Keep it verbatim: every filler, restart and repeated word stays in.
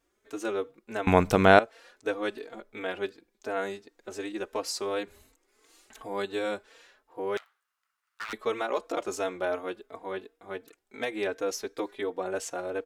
az előbb nem mondtam el, de hogy, mert hogy talán így azért így ide passzolj, hogy, hogy mikor már ott tart az ember, hogy, hogy, hogy megélte azt, hogy Tokióban leszáll a